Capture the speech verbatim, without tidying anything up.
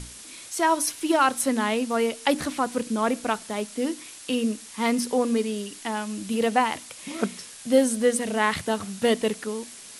Selfs veeartseny waar jy uitgevat word na die praktyk toe en hands-on met die um, diere werk. Wat? Dis dis regtig bitter cool.